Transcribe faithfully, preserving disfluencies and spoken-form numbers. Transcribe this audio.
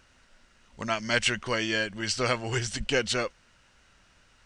We're not metric quite yet. We still have a ways to catch up.